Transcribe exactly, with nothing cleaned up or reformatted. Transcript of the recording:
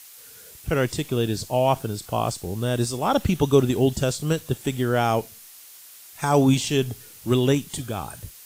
try to articulate as often as possible, and that is a lot of people go to the Old Testament to figure out how we should relate to God.